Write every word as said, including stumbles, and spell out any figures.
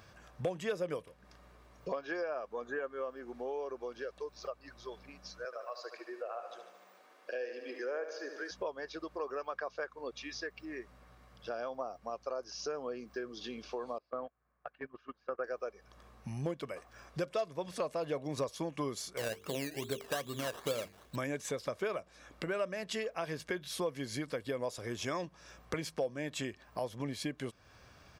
Bom dia, Zé Milton. Bom dia, bom dia, meu amigo Moro, bom dia a todos os amigos ouvintes, né, da nossa querida rádio é, Imigrantes, e principalmente do programa Café com Notícia, que já é uma, uma tradição aí em termos de informação aqui no sul de Santa Catarina. Muito bem. Deputado, vamos tratar de alguns assuntos é, com o deputado nesta manhã de sexta-feira. Primeiramente, a respeito de sua visita aqui à nossa região, principalmente aos municípios